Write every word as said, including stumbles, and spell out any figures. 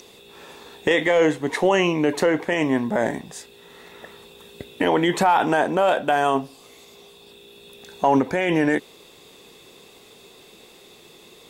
It goes between the two pinion bearings. And when you tighten that nut down on the pinion, it